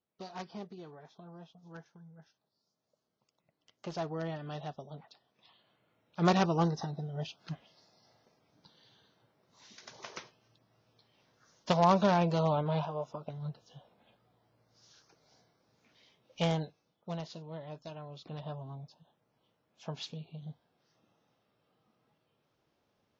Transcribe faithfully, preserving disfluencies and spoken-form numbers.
But I can't be a wrestler, wrestler, wrestler, wrestler. Because I worry I might have a lung attack. I might have a lung attack in the wrestler. The longer I go, I might have a fucking lung attack. And when I said worry, I thought I was gonna have a lung attack from speaking.